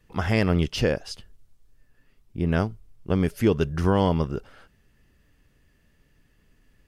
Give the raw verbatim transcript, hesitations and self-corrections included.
my hand on your chest. You know? Let me feel the drum of the...